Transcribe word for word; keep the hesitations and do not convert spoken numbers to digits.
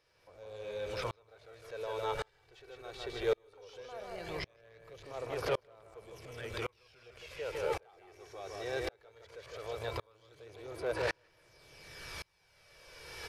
muszą zabrać rodzice Leona, to siedemnaście milionów złotych. Koszmarnie jest to powiedzmy najdroższy lek świata. Dokładnie, taka myśl też przewodnia towarzyszy tej zbiórce.